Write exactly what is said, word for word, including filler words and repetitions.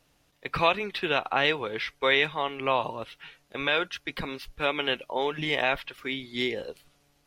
According to the Irish Brehon laws, a marriage becomes permanent only after three years.